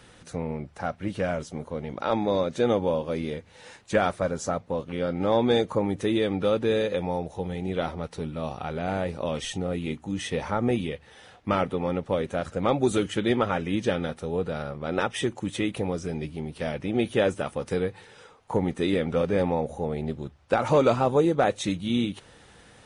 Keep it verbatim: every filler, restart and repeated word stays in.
تون تبریک عرض میکنیم. اما جناب آقای جعفر سباقیان، نام کمیته امداد امام خمینی رحمت الله علیه آشنای گوش همه مردمان پایتخت. من بزرگ شده محلی جنت آبادم و نبش کوچه‌ای که ما زندگی میکردیم یکی از دفاتر کمیته امداد امام خمینی بود. در حال و هوای بچگی